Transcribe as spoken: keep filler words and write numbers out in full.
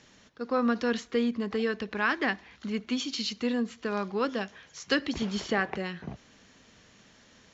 Какой мотор стоит на Toyota Prado две тысячи четырнадцатого года сто пятидесятая?